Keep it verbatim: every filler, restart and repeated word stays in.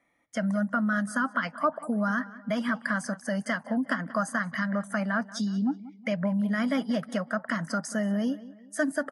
จำนวนประมาณยี่สิบปลายครอบครัวได้รับค่าชดเชยจากโครงการก่อสร้างทางรถไฟลาวจีนแต่บ่มีรายละเอียดเกี่ยวกับการชดเชยซึ่ง